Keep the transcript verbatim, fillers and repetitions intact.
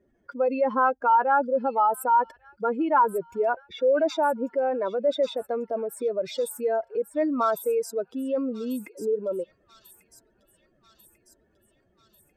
वर्यः कारागृहवासात् बहिरागत्य षोडशाधिकनवदशशतं तमस्य वर्षस्य एप्रिल् मासे स्वकीयं लीग् निर्ममे।